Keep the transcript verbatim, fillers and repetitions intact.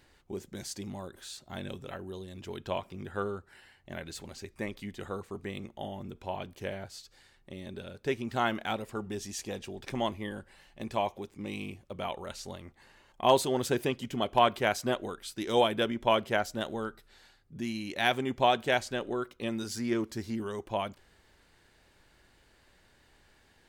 with Misty Marks. I know that I really enjoyed talking to her, and I just want to say thank you to her for being on the podcast and uh, taking time out of her busy schedule to come on here and talk with me about wrestling. I also want to say thank you to my podcast networks, the O I W Podcast Network, the Avenue Podcast Network, and the Zio to Hero Pod.